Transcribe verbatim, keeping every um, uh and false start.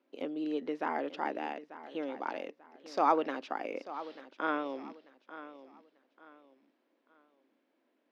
immediate desire to try that hearing about it. So I would not try it. Um,